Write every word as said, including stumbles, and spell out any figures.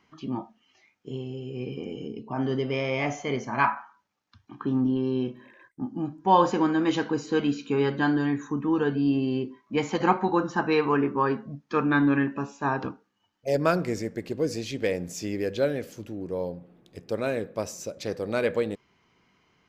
ultimo, e quando deve essere sarà. Quindi un po' secondo me c'è questo rischio viaggiando nel futuro di, di essere troppo consapevoli poi tornando nel passato. Eh, ma anche se, perché poi se ci pensi, viaggiare nel futuro e tornare nel passato, cioè tornare poi nel